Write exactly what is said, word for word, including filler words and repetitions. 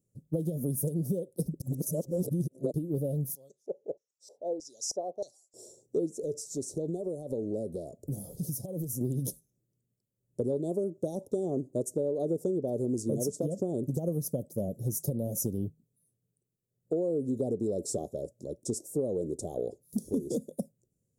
like everything that with Angfoot. Oh, yes, it's, it's just, he'll never have a leg up. No, he's out of his league. But he'll never back down. That's the other thing about him, is he That's, never stops yep, trying. You got to respect that, his tenacity. Or you got to be like Sokka, like, just throw in the towel, please.